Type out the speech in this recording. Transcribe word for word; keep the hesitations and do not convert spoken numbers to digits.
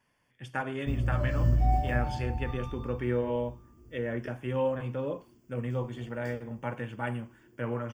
está bien y está ameno, y en la residencia tienes tu propio eh, habitación y todo. Lo único que sí es verdad que compartes baño, pero bueno,